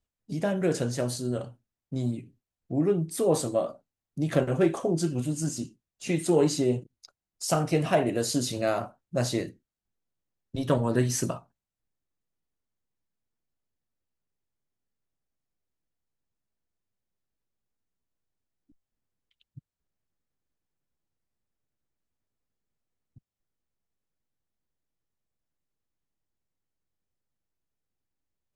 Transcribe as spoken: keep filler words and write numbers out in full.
一旦热忱消失了，你无论做什么，你可能会控制不住自己去做一些伤天害理的事情啊，那些，你懂我的意思吧？